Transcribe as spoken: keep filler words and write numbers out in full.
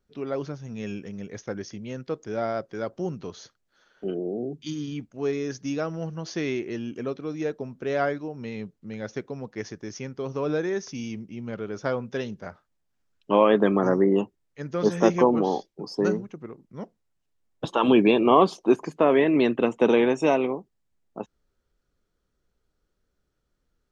tú la usas en el, en el establecimiento, te da, te da puntos. Mm, Y pues, digamos, no sé, el, el otro día compré algo, me, me gasté como que setecientos dólares y, y me regresaron treinta. Ay, de En- maravilla. Entonces Está dije, como, pues, sí, no es mucho, pero, ¿no? está muy bien. No, es es que está bien mientras te regrese algo.